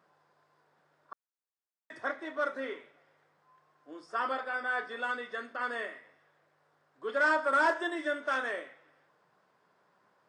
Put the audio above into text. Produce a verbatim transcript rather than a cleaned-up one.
ધરતી પરથી હું સાબરકાંઠા જિલ્લાની જનતાને, ગુજરાત રાજ્યની જનતાને